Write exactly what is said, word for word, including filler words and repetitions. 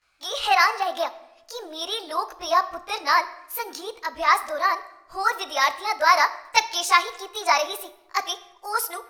ਇਹ ਹੈਰਾਨ ਰਹਿ ਗਿਆ ਕਿ ਮੇਰੇ ਲੋਕਪ੍ਰਿਆ ਪੁੱਤਰ ਨਾਲ ਸੰਗੀਤ ਅਭਿਆਸ ਦੌਰਾਨ ਹੋਰ ਵਿਦਿਆਰਥੀਆਂ ਦੁਆਰਾ ਧੱਕੇਸ਼ਾਹੀ ਕੀਤੀ ਜਾ ਰਹੀ ਸੀ ਅਤੇ ਉਸ ਨੂੰ